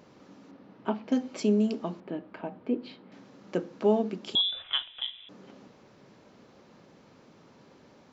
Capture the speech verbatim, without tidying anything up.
After thinning of the cartridge, the ball became